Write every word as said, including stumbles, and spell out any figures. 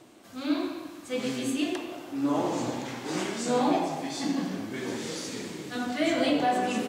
Hmm? C'est difficile? Non, non. C'est difficile. Un peu, oui, parce qu'il